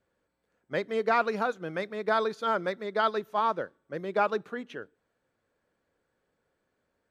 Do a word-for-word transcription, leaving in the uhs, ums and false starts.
Make me a godly husband. Make me a godly son. Make me a godly father. Make me a godly preacher.